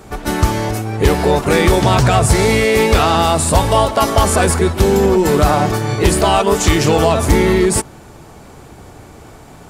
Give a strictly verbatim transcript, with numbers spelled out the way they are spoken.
Eu comprei uma casinha, só falta passar a escritura. Está no tijolo à vista.